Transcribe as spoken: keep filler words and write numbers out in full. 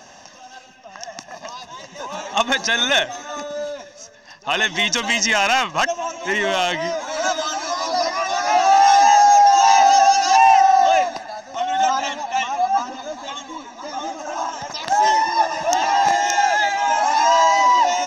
अबे चल ले, हाले बीचों बीच ही आ रहा है, भट तेरी आ गई।